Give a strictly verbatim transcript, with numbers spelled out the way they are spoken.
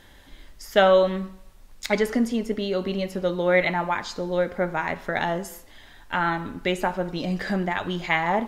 So I just continue to be obedient to the Lord, and I watched the Lord provide for us um, based off of the income that we had.